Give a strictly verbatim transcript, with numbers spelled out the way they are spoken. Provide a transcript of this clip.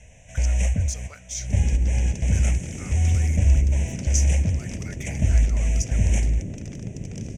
because I loved it so much. And I, I played people for just like when I came back home, I was never